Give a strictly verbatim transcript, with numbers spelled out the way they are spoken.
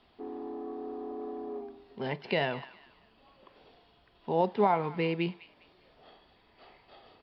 Let's go. Full throttle, baby.